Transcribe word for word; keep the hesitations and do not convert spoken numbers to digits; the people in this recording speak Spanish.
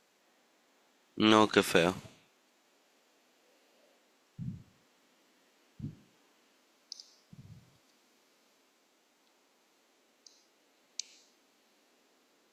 No, qué feo.